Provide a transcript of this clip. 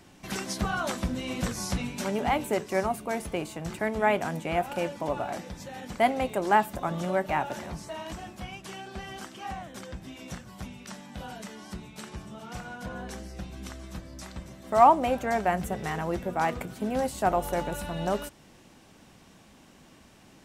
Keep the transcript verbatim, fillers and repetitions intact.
When you exit Journal Square Station, turn right on J F K Boulevard. Then make a left on Newark Avenue. For all major events at Mana, we provide continuous shuttle service from Milk